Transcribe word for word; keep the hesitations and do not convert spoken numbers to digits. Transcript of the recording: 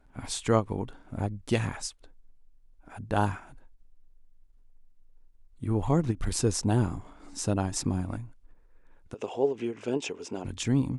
I struggled. I gasped. I died. "You will hardly persist now," said I, smiling, "that the whole of your adventure was not a dream.